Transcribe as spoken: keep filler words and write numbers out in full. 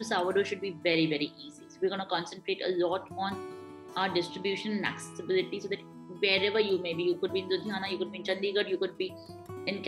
sourdough should be very, very easy. So we're going to concentrate a lot on our distribution and accessibility, so that wherever you may be, you could be in Ludhiana, you could be in Chandigarh, you could be in